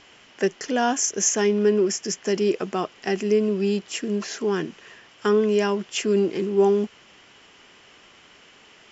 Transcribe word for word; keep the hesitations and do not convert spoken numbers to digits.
The class assignment was to study about Adelene Wee Chin Suan, Ang Yau Choon and Wong